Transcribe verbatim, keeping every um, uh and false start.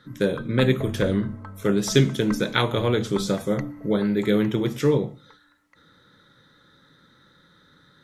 the medical term for the symptoms that alcoholics will suffer when they go into withdrawal.